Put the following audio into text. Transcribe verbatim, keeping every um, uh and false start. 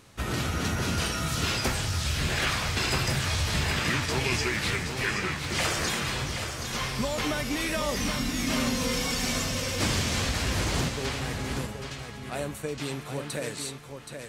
Neutralization imminent. Lord Magneto! I am Fabian Cortez.